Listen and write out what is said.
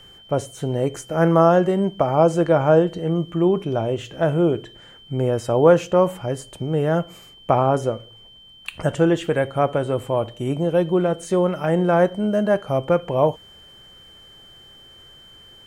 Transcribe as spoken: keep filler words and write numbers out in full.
was zunächst einmal den Basegehalt im Blut leicht erhöht. Mehr Sauerstoff heißt mehr Base. Natürlich wird der Körper sofort Gegenregulation einleiten, denn der Körper braucht